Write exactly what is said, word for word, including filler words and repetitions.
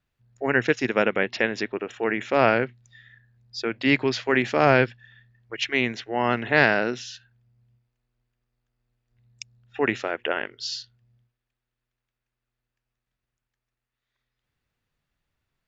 four hundred fifty divided by ten is equal to forty-five. So D equals forty-five, which means Juan has forty-five dimes.